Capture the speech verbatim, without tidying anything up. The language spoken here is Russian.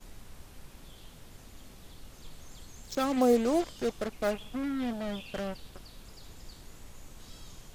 самые легкие прохождения майнкрафта